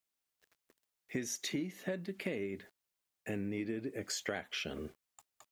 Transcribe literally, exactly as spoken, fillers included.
His teeth had decayed and needed extraction.